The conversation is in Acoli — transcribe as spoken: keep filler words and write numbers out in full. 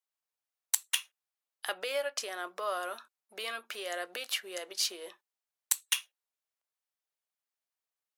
Abiro tyen aboro bino pyera abic wiye abicel.